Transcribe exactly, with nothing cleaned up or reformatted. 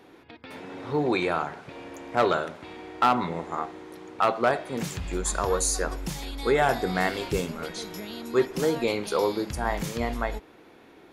who we are. Hello, I'm Moha. I'd like to introduce ourselves. We are the Mami Gamers. We play games all the time, me and my